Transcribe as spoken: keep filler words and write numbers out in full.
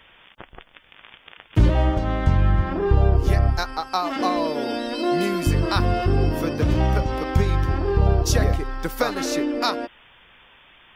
Yeah, uh, uh, uh, oh, music, ah, uh, for the p- p- people. Check yeah. it, the fellowship, ah. Uh.